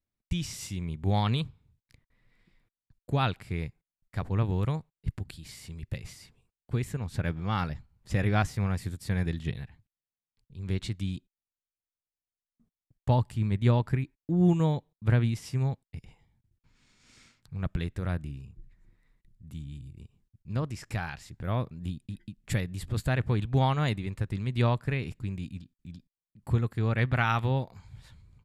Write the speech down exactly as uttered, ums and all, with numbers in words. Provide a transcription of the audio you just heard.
tantissimi buoni, qualche capolavoro e pochissimi pessimi. Questo non sarebbe male se arrivassimo a una situazione del genere. Invece di pochi mediocri, uno bravissimo e una pletora di, di no di scarsi, però di, cioè di spostare poi il buono è diventato il mediocre e quindi il, il, quello che ora è bravo